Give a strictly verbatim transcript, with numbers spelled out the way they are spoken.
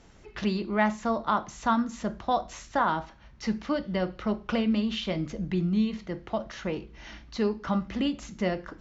quickly rustled up some support staff to put the proclamation beneath the portrait to complete the